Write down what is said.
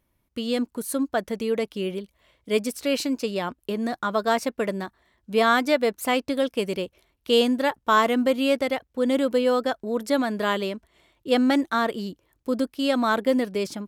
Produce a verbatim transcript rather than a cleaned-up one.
PM Kusum പദ്ധതിയുടെ കീഴിൽ registration ചെയ്യാം എന്ന് അവകാശപ്പെടുന്ന വ്യാജ വെബ്സൈറ്റുകൾക്കെതിരെ കേന്ദ്ര പാരമ്പര്യേതര പുനരുപയോഗ ഊർജ്ജ മന്ത്രാലയം എംഎൻആർഇ പുതുക്കിയ മാർഗനിർദേശം